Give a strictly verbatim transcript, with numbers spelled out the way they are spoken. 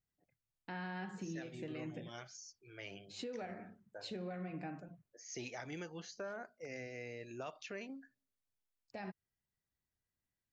Ah, Ese sí, a mí Bruno excelente. Mars me Sugar, encanta. Sugar me encanta. Sí, a mí me gusta eh, Love Train.